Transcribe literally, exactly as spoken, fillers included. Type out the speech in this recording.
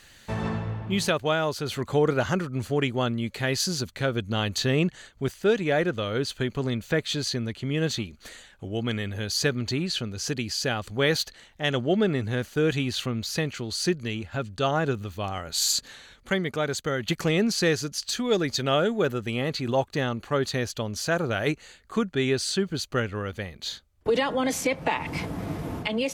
New South Wales has recorded one hundred forty-one new cases of COVID nineteen, with thirty-eight of those people infectious in the community. A woman in her seventies from the city's southwest and a woman in her thirties from central Sydney have died of the virus. Premier Gladys Berejiklian says it's too early to know whether the anti-lockdown protest on Saturday could be a super spreader event. We don't want a setback. And yes,